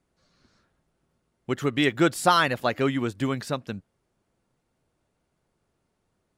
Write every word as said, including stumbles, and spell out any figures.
which would be a good sign if like O U was doing something